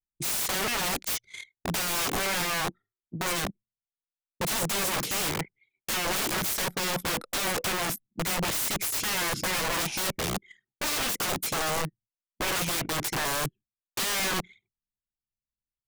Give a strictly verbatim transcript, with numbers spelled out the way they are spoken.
so much that now would just doesn't care and write yourself off like, oh, it was they were sixteen, so what happened? Well, I was eighteen, what happened to me? And